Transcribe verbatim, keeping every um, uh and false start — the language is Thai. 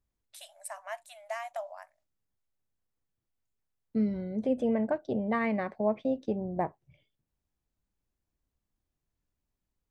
ขิงสามารถกินได้ต่อวันอืมจริงๆมันก็กินได้นะเพราะว่าพี่กินแบบ